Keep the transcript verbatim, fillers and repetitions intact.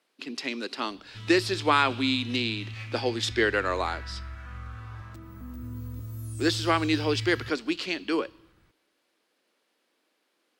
can tame the tongue. This is why we need the Holy Spirit in our lives. This is why we need the Holy Spirit, because we can't do it.